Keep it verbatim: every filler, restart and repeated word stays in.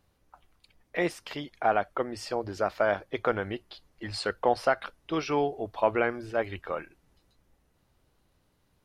Inscrit à la commission des affaires économiques, il se consacre toujours aux problèmes agricoles.